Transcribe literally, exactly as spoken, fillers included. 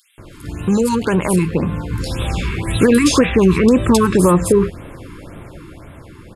more than anything, relinquishing any part of our full